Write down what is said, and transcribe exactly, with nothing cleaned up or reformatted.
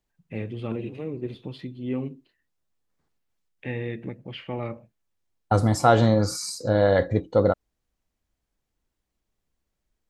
é, dos alemães, eles conseguiam, é, como é que eu posso falar? As mensagens é, criptografadas.